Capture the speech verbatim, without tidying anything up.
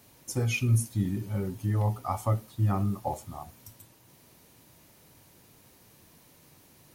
Sessions, die äh, Georg Afakian aufnahm.